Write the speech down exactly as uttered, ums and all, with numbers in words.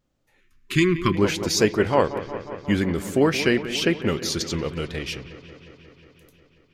King published the Sacred Harp, using the four-shape shape note system of notation.